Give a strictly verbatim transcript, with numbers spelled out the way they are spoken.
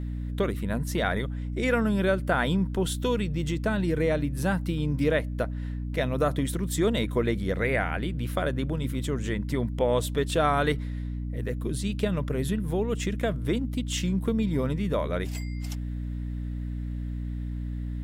settore finanziario erano in realtà impostori digitali realizzati in diretta, che hanno dato istruzione ai colleghi reali di fare dei bonifici urgenti un po' speciali, ed è così che hanno preso il volo circa venticinque milioni di dollari.